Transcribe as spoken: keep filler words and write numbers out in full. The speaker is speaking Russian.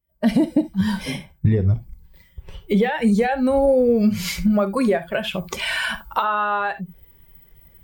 Лена. Я, я, ну, могу я, хорошо. А,